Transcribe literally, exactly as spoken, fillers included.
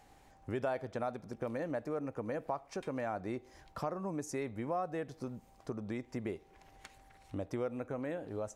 විධායක ජනාධිපති ක්‍රමය, මැතිවරණ ක්‍රමය, පක්ෂ ක්‍රමය ආදී කරුණු මෙසේ විවාදයට තුඩු දී තිබේ. මැතිවරණ ක්‍රමය